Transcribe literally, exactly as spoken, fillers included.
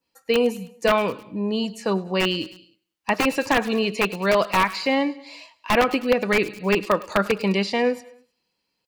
things don't need to wait. I think sometimes we need to take real action. I don't think we have to wait, wait for perfect conditions.